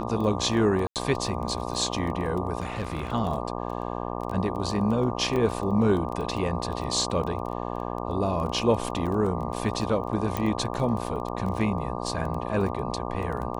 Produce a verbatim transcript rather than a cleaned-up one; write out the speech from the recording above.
the luxurious fittings of the studio with a heavy heart, and it was in no cheerful mood that he entered his study, a large lofty room fitted up with a view to comfort, convenience and elegant appearance.